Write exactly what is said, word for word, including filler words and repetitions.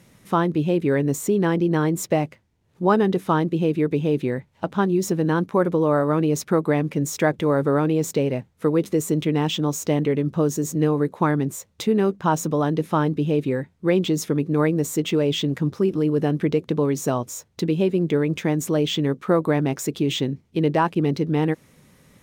Find behavior in the C ninety-nine spec. one Undefined behavior Behavior, upon use of a non-portable or erroneous program construct or of erroneous data, for which this international standard imposes no requirements. two Note possible undefined behavior, ranges from ignoring the situation completely with unpredictable results, to behaving during translation or program execution, in a documented manner.